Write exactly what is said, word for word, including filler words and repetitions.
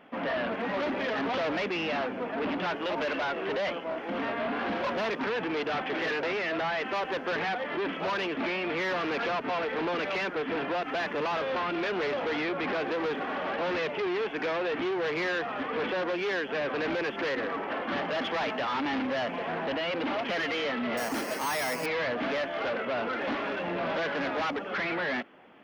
And so maybe uh, we can talk a little bit about today. That occurred to me, Doctor Kennedy, and I thought that perhaps this morning's game here on the Cal Poly Pomona campus has brought back a lot of fond memories for you, because it was only a few years ago that you were here for several years as an administrator. That's right, Don, and uh, today Mister Kennedy and uh, I are here as guests of uh, President Robert Kramer.